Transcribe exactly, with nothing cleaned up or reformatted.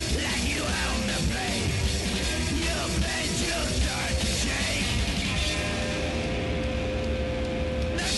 like you own the place. Your place, you'll start to shake. The